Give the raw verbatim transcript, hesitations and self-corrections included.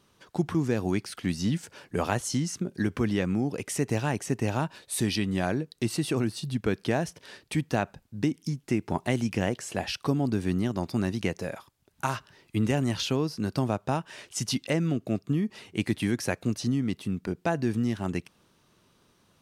Couple ouvert ou exclusif, le racisme, le polyamour, et cetera, et cetera. C'est génial et c'est sur le site du podcast. Tu tapes bit.ly slash comment devenir dans ton navigateur. Ah, une dernière chose, ne t'en va pas. Si tu aimes mon contenu et que tu veux que ça continue mais tu ne peux pas devenir un des